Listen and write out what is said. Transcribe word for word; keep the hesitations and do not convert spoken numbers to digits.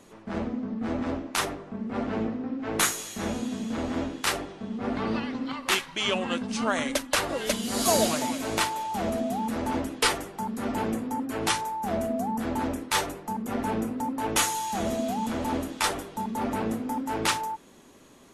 Big B on the track. Going.